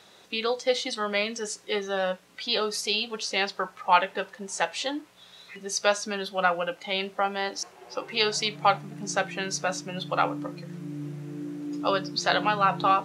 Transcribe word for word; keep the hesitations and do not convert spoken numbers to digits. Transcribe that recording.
Fetal tissues remains is, is a P O C, which stands for product of conception. The specimen is what I would obtain from it. So P O C, product of conception, specimen is what I would procure. I would set up my laptop,